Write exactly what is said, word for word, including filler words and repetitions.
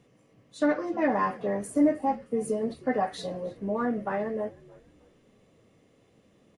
Shortly thereafter, Cinepec resumed production with more environmental